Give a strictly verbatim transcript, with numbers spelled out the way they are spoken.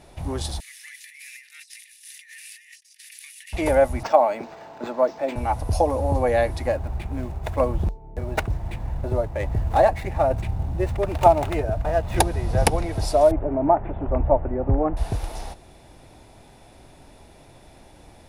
was here every time. It was a right pain, and I had to pull it all the way out to get the new clothes. It was, it was a right pain. I actually had this wooden panel here. I had two of these. I had one either side, and my mattress was on top of the other one.